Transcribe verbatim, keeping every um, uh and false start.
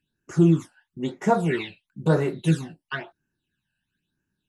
prove recovery, but it doesn't